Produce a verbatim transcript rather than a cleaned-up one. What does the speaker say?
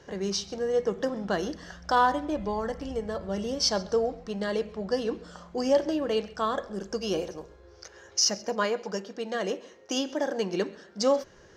പ്രവേശിക്കുന്നതിന് തൊട്ടു മുൻപായി കാറിന്റെ ബോണറ്റിൽ നിന്ന് വലിയ ശബ്ദവും പിന്നാലെ പുകയും ഉയർന്നയുടൻ കാർ നിർത്തുകയായിരുന്നു. ശക്തമായ പുകയ്ക്ക് പിന്നാലെ തീ പടർന്നെങ്കിലും ജോ